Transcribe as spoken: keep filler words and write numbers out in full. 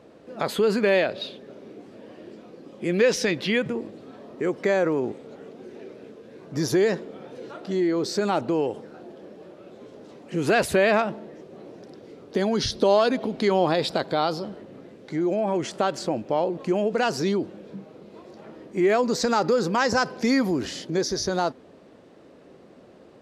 as suas ideias. E nesse sentido, eu quero dizer que o senador José Serra tem um histórico que honra esta casa, que honra o Estado de São Paulo, que honra o Brasil. E é um dos senadores mais ativos nesse Senado.